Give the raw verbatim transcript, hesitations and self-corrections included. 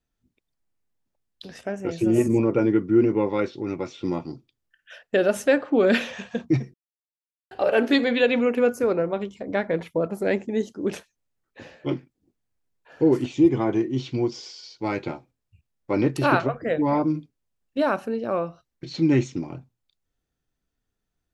Ich weiß nicht. Dass du jeden Monat deine Gebühren überweist, ohne was zu machen. Ja, das wäre cool. Aber dann fehlt mir wieder die Motivation, dann mache ich gar keinen Sport. Das ist eigentlich nicht gut. Oh, ich sehe gerade, ich muss weiter. War nett, dich ah, getroffen okay. zu haben. Ja, finde ich auch. Bis zum nächsten Mal.